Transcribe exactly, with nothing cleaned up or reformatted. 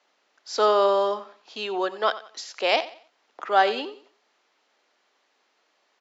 So he was not scared, crying.